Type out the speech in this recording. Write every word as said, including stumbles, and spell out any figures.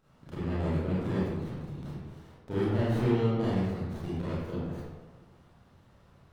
Terima kasih.